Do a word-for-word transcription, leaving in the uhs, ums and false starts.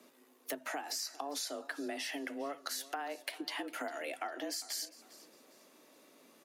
The press also commissioned works by contemporary artists.